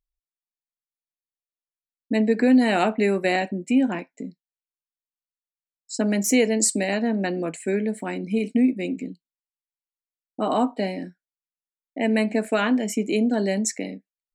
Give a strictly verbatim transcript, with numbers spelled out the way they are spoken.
Man begynder at opleve verden direkte, så man ser den smerte, man måtte føle fra en helt ny vinkel, og opdager, at man kan forandre sit indre landskab